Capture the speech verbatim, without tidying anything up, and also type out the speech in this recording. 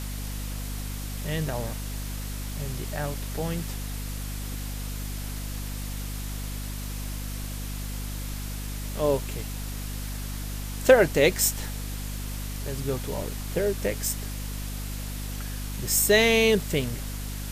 and our and the out point. Okay, third text. Let's go to our third text. The same thing.